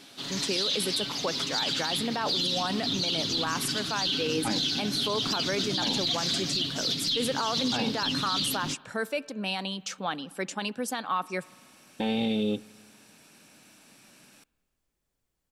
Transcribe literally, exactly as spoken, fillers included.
Two is it's a quick dry. Dries in about one minute, lasts for five days, and full coverage in up to one to two coats. Visit oliveandjune.com slash perfectmanny20 for twenty percent off your... Hey.